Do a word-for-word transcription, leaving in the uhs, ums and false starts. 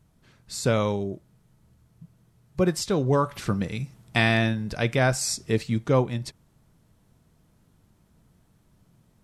So, but it still worked for me. And I guess if you go into